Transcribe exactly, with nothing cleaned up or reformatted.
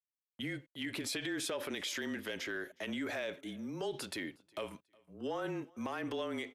you you consider yourself an extreme adventurer, and you have a multitude of one mind-blowing